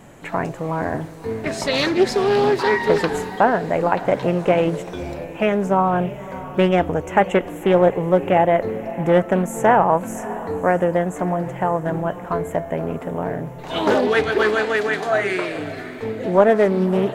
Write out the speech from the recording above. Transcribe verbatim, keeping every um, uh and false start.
trying to learn. The sandy soil or something? Because it's fun. They like that engaged, hands-on, being able to touch it, feel it, look at it, do it themselves, rather than someone tell them what concept they need to learn. Oh, wait, wait, wait, wait, wait, wait, wait. One of the neat